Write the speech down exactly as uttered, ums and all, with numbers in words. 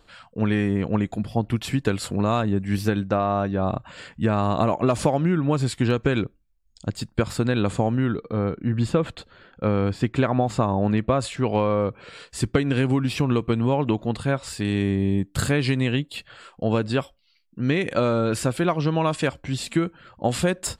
on les on les comprend tout de suite, elles sont là. Il y a du Zelda, il y a il y a alors la formule, moi c'est ce que j'appelle à titre personnel la formule euh, Ubisoft, euh, c'est clairement ça. On n'est pas sur, euh, c'est pas une révolution de l'open world, au contraire c'est très générique, on va dire. Mais euh, ça fait largement l'affaire puisque en fait